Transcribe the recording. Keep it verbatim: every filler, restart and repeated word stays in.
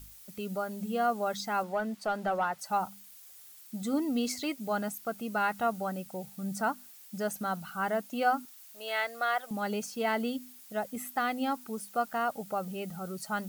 कटिबन्धीय वर्षावन चन्दवा छ, जुन मिश्रित वनस्पतिबाट बनेको हुन्छ जसमा भारतीय, म्यानमार, मलेसियाली र स्थानीय पुष्पका उपभेदहरू छन्।